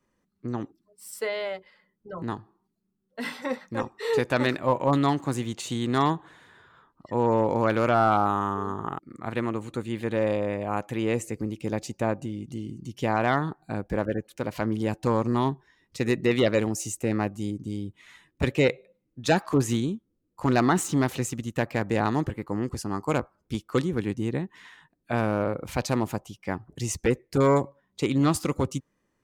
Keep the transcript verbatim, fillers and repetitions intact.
Non. Se no. No. No, certamen o o non così vicino o o allora avremmo dovuto vivere a Trieste, quindi che è la città di di di Chiara, ehm, per avere tutta la famiglia attorno. Cioè de devi avere un sistema di di perché già così, con la massima flessibilità che abbiamo, perché comunque sono ancora piccoli, voglio dire, ehm, facciamo fatica rispetto cioè il nostro quoti